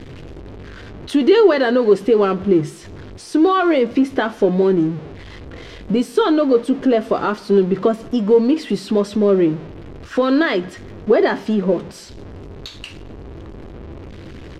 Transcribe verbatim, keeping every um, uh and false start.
Today weather no go stay one place. Small rain fit start for morning. The sun no go too clear for afternoon because e go mix with small small rain. For night, weather fit hot.